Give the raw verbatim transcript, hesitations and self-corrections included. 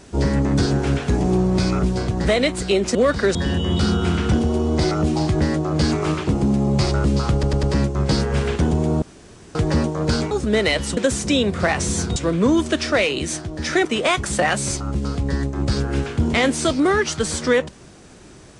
Then it's into workers. twelve minutes with the steam press. Remove the trays, trim the excess, and submerge the strip.